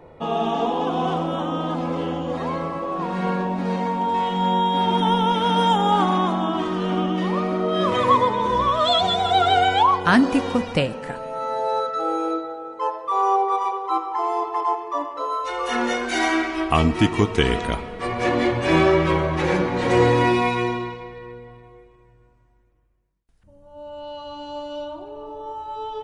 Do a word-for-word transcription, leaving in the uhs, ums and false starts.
Anticoteca. Anticoteca.